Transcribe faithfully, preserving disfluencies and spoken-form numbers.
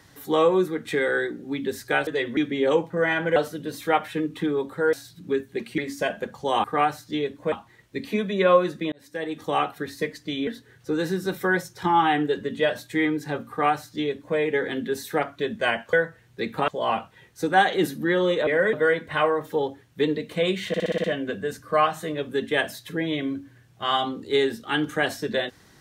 Flows, which are, we discussed, the U B O parameter allows the disruption to occur with the Q set the clock across the equipment. The Q B O has been a steady clock for sixty years, so this is the first time that the jet streams have crossed the equator and disrupted that clear. They caught the clock. So that is really a very, very powerful vindication that this crossing of the jet stream um, is unprecedented.